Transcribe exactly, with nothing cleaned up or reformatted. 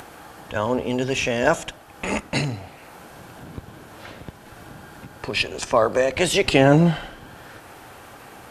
down into the shaft. Push it as far back as you can.